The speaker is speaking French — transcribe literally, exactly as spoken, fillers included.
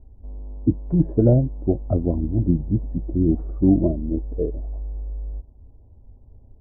Et tout cela pour avoir voulu disputer au flot un notaire.